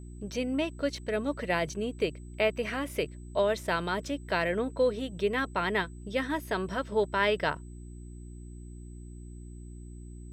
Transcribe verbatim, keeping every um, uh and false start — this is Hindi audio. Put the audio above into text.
जिनमें कुछ प्रमुख राजनीतिक, ऐतिहासिक और सामाजिक कारणों को ही गिना पाना यहाँ संभव हो पाएगा।